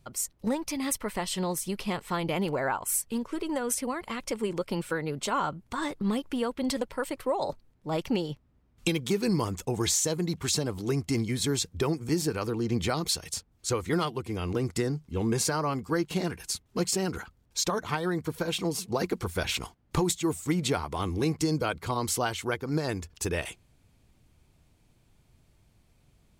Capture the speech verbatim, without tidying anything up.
LinkedIn has professionals you can't find anywhere else, including those who aren't actively looking for a new job, but might be open to the perfect role, like me. In a given month, over seventy percent of LinkedIn users don't visit other leading job sites. So if you're not looking on LinkedIn, you'll miss out on great candidates, like Sandra. Start hiring professionals like a professional. Post your free job on linkedin dot com slash recommend today.